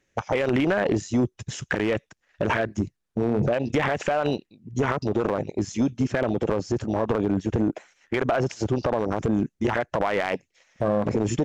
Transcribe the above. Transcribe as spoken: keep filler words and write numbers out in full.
تحيا لينا الزيوت، السكريات، الحاجات دي. امم فاهم؟ دي حاجات فعلا، دي حاجات مضره يعني. الزيوت دي فعلا مضره، الزيت المهدرج، الزيوت ال... غير بقى زيت الزيتون طبعا والحاجات ال... دي حاجات طبيعيه عادي. اه لكن الزيوت